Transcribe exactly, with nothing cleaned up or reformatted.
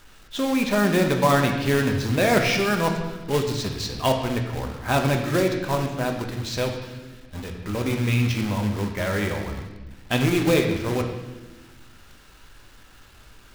So we turned into Barney Kiernan's, and there, sure enough, was the citizen up in the corner, having a great confab with himself and the bloody mangy mongrel Gary Owen. And he waiting for what